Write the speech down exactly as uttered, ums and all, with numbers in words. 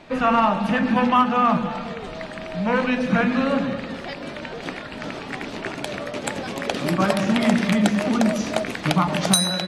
자, Tempomacher Moritz Pendel. Und weil Sie mit uns Waffenscheider